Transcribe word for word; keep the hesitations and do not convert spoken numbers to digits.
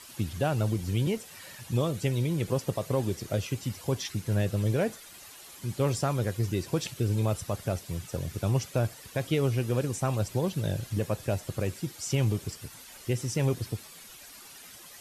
спич, да, она будет звенеть, но, тем не менее, просто потрогать, ощутить, хочешь ли ты на этом играть. То же самое, как и здесь. Хочешь ли ты заниматься подкастами в целом? Потому что, как я уже говорил, самое сложное для подкаста пройти в семь выпусков. Если семь выпусков